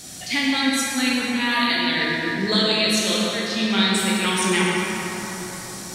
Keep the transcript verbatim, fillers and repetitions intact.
ten months playing with Matt and they're loving it still at thirteen months, they can also now